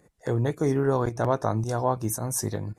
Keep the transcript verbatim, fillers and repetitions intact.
Ehuneko hirurogeita bat handiagoak izan ziren.